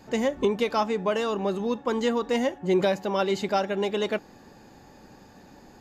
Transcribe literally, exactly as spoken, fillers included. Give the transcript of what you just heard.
हैं। इनके काफी बड़े और मजबूत पंजे होते हैं जिनका इस्तेमाल ये शिकार करने के लिए करते हैं।